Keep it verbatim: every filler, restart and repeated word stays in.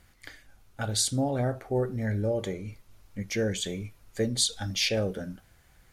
At a small airport near Lodi, New Jersey, Vince and Sheldon.